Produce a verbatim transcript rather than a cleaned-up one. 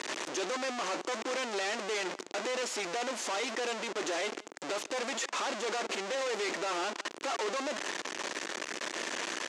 ਜਦੋਂ ਮੈਂ ਮਹੱਤਵਪੂਰਨ ਲੈਣ ਦੇਣ ਅਤੇ ਰਸੀਦਾਂ ਨੂੰ ਫਾਈਲ ਕਰਨ ਦੀ ਬਜਾਏ ਦਫ਼ਤਰ ਵਿੱਚ ਹਰ ਜਗ੍ਹਾ ਖਿੰਡੇ ਹੋਏ ਵੇਖਦਾ ਹਾਂ ਤਾਂ ਉਦੋਂ ਮੈਂ